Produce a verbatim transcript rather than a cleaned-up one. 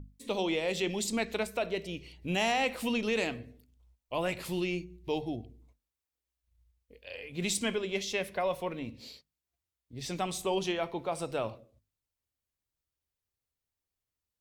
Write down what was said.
z toho je, že musíme trestat děti ne kvůli lidem, ale kvůli Bohu. Když jsme byli ještě v Kalifornii, když jsem tam sloužil jako kazatel,